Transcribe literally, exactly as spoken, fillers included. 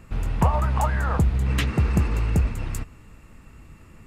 Loud and clear.